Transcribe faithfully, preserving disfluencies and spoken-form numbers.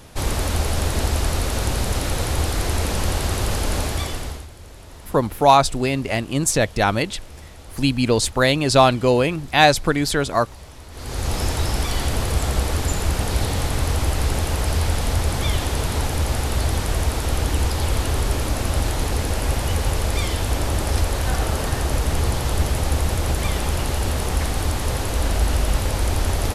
From frost, wind, and insect damage. Flea beetle spraying is ongoing as producers are